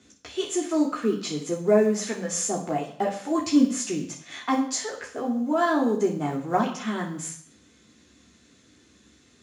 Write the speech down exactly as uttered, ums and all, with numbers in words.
Pitiful creatures arose from the subway at fourteenth street and took the world in their right hands.